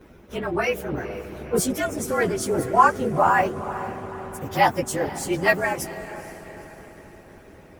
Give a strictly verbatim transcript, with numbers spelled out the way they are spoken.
away from her. Well, she tells the story that she was walking by the Catholic Church. She had never actually